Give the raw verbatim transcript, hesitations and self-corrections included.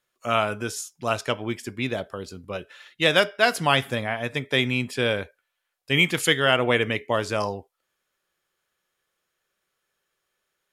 uh, this last couple of weeks to be that person. But yeah, that that's my thing. I, I think they need to they need to figure out a way to make Barzal